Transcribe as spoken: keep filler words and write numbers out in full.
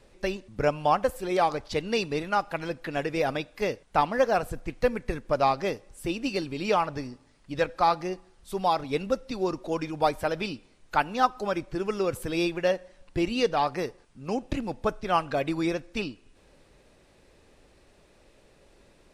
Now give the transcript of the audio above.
பிரம்மாண்ட சிலையாக சென்னை மெரினா கடலுக்கு நடுவே அமைக்க தமிழக அரசு திட்டமிட்டிருப்பதாக செய்திகள் வெளியானது. இதற்காக சுமார் எண்பத்தி ஒரு கோடி ரூபாய் செலவில் கன்னியாகுமரி திருவள்ளுவர் சிலையை விட பெரியதாக நூற்றி முப்பத்தி நான்கு அடி உயரத்தில்